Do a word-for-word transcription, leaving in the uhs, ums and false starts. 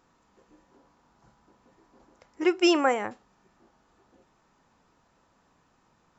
любимая